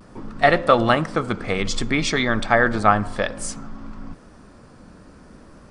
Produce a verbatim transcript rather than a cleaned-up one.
Edit the length of the page to be sure your entire design fits.